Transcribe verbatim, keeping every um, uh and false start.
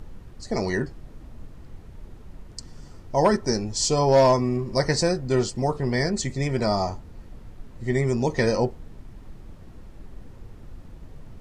It's kind of weird. Alright then, so um, like I said, there's more commands. You can even uh, you can even look at it. Oh,